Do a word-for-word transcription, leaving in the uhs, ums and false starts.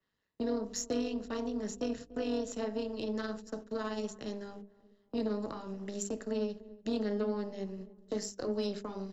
You know, staying, finding a safe place, having enough supplies, and uh, you know, um, basically being alone and just away from